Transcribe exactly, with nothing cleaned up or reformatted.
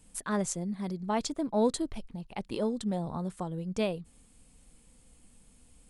Allison had invited them all to a picnic at the old mill on the following day.